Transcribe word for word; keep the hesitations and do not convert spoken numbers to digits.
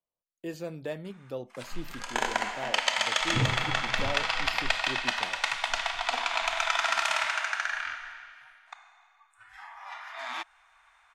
És endèmic del Pacífic oriental, de clima tropical i subtropical.